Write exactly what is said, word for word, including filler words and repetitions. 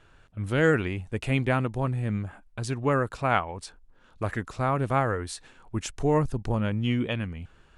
And verily there came down upon him as it were a cloud, like a cloud of arrows, which poureth upon a new enemy.